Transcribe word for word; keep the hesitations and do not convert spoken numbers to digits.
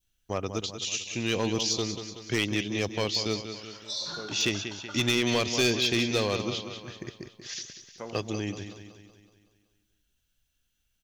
vardır. Sütünü alırsın, peynirini yaparsın. Şey, ineğin varsa şeyin de vardır. Adı neydi?